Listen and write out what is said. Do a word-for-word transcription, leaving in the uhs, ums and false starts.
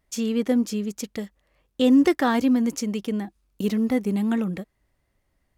ജീവിതം ജീവിച്ചിട്ട് എന്ത് കാര്യമെന്ന് ചിന്തിക്കുന്ന ഇരുണ്ട ദിനങ്ങളുണ്ട്.